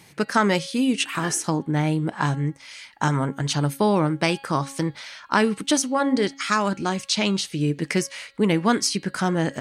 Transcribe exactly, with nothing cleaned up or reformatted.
become a huge household name um, um, on, on Channel four, on Bake Off. And I just wondered how had life changed for you? Because, you know, once you become a,